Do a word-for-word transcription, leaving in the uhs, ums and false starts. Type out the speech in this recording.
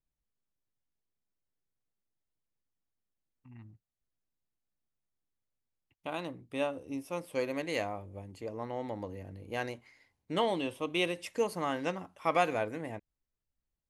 Hmm. Yani biraz insan söylemeli ya, bence yalan olmamalı yani. Yani ne oluyorsa bir yere çıkıyorsan aniden ha- haber ver değil mi yani?